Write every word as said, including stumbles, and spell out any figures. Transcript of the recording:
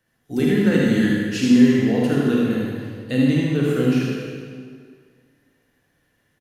Later that year, she married Walter Lippmann, ending their friendship.